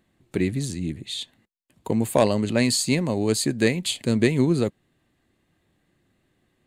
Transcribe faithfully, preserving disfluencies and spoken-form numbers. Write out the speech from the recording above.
previsíveis. Como falamos lá em cima, o Ocidente também usa